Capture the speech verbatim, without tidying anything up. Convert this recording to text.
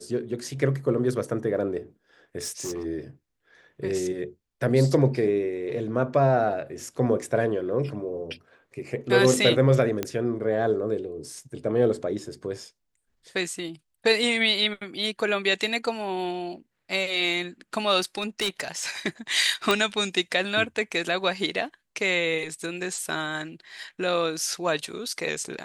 Yo, yo sí creo que Colombia es bastante grande. Este, Es, eh, también como que el mapa es como extraño, ¿no? Como que je- no, luego sí, perdemos la dimensión real, ¿no? De los, del tamaño de los países, pues. pues sí. Pe- Y, mi- y- y Colombia tiene como, eh, como dos punticas. Una puntica al norte, que es la Guajira, que es donde están los Guayús, que es la,